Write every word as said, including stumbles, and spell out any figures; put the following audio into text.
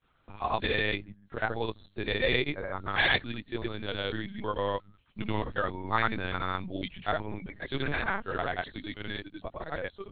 holiday travels today. I'm actually still in the Greensboro, North Carolina, and I'm going to be traveling next soon after I actually finish this podcast.